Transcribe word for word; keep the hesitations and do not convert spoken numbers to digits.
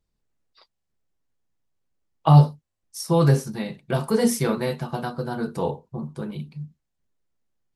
あ、そうですね。楽ですよね。炊かなくなると、本当に。